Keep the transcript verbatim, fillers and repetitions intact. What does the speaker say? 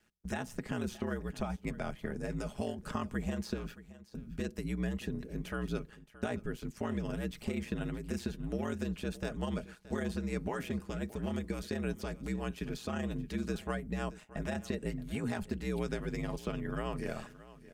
That's the kind of story we're talking about here. Then the whole comprehensive bit that you mentioned in terms of diapers and formula and education. And I mean, this is more than just that moment. Whereas in the abortion clinic, the woman goes in and it's like, we want you to sign and do this right now. And that's it. And you have to deal with everything else on your own. Yeah.